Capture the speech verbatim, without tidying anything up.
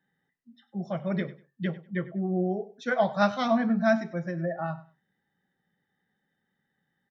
กูขอโทษเดี๋ยวเดี๋ยวเดี๋ยวกูช่วยออกค่าข้าวให้มึง ห้าสิบเปอร์เซ็นต์ เลยอะ